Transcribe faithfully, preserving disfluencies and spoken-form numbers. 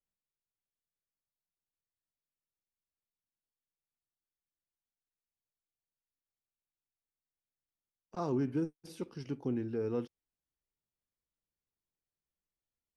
Ah oui, bien sûr que je le connais. Le-